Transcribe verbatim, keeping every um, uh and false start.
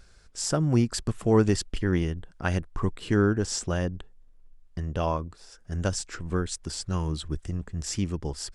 Some weeks before this period, I had procured a sled and dogs, and thus traversed the snows with inconceivable speed.